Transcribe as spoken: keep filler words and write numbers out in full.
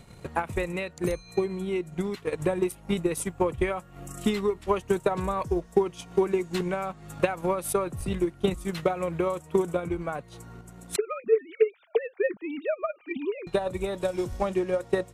a fait naître les premiers doutes dans l'esprit des supporters qui reprochent notamment au coach Ole Gunnar d'avoir sorti le quintuple Ballon d'Or tôt dans le match. Garderait dans le coin de leur tête